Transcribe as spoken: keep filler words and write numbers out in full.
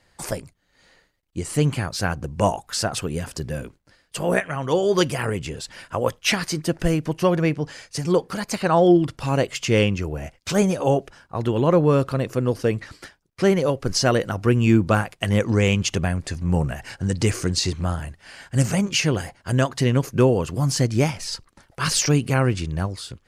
nothing. You think outside the box, that's what you have to do. So I went round all the garages. I was chatting to people, talking to people, saying, look, could I take an old part exchange away? Clean it up. I'll do a lot of work on it for nothing. Clean it up and sell it, and I'll bring you back an arranged amount of money, and the difference is mine. And eventually, I knocked in enough doors. One said yes. Bath Street Garage in Nelson.